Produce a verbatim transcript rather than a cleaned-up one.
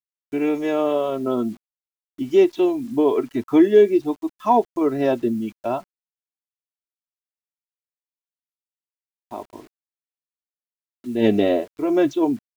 그러면은 이게 좀 뭐 이렇게 권력이 좋고 파워풀해야 됩니까? 파워풀. 네네. 그러면 좀